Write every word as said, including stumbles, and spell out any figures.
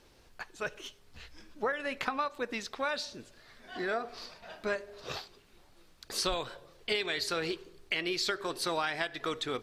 I was like, where do they come up with these questions? You know? But, so, anyway, so he, and he circled, so I had to go to a